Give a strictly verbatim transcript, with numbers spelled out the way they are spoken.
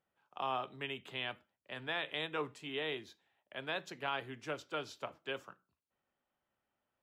uh, mini camp and that and O T As, and that's a guy who just does stuff different.